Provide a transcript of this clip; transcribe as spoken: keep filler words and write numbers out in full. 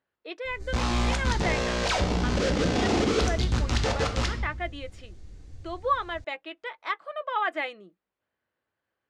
এটা একদম মেনে নেওয়া যায় না। আমি ডেলিভারির পরিষেবার জন্য টাকা দিয়েছি, তবু আমার প্যাকেটটা এখনো পাওয়া যায়নি।